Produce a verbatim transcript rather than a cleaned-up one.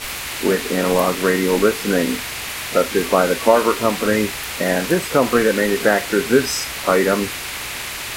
with analog radio listening, such as by the Carver Company, and this company that manufactures this item